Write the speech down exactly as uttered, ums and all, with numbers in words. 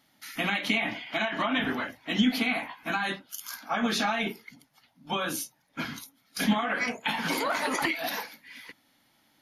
And I can. And I run everywhere. And you can't. And I, I wish I was smarter.